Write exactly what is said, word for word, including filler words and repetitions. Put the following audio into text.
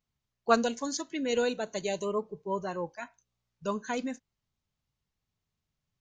Cuando Alfonso primero el Batallador ocupó Daroca, don Jaime